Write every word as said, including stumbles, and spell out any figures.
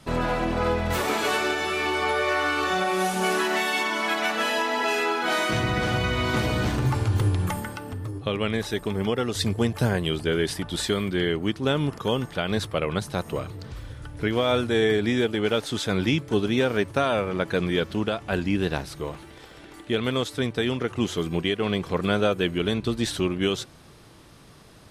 Albanese conmemora los cincuenta años de destitución de Whitlam con planes para una estatua. Rival del líder liberal Susan Lee podría retar la candidatura al liderazgo. Y al menos treinta y uno reclusos murieron en jornada de violentos disturbios